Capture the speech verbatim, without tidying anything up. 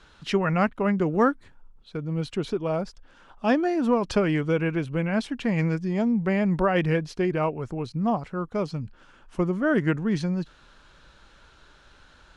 "But you are not going to work?" said the mistress at last. "I may as well tell you that it has been ascertained that the young man Bridehead stayed out with was not her cousin, for the very good reason that